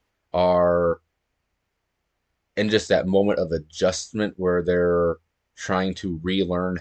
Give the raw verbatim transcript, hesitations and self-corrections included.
are in just that moment of adjustment where they're trying to relearn